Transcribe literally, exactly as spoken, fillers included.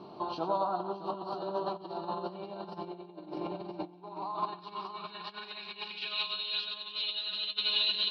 شما